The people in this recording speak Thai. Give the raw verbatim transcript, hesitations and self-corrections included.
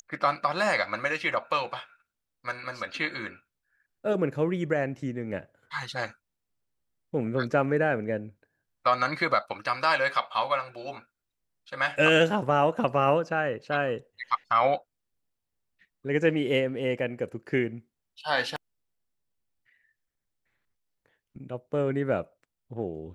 คือตอนตอนแรกอ่ะมันไม่ได้ชื่อด็อปเปิลป่ะมันมันเหมือนชื่ออื่นเออเหมือนเขารีแบรนด์ทีหนึ่งอ่ะใช่ใช่ผมผมจำไม่ได้เหมือนกันตอนนั้นคือแบบผมจำได้เลยขับเฮากำลังบูมใช่ไหมเออขับขับเฮาขับเฮาใช่ใช่ขับเฮาแล้วก็จะมี เอ เอ็ม เอ กันเกือบทุกคืนใช่ใช่ด็อปเปิลนี่แบบโอ้โห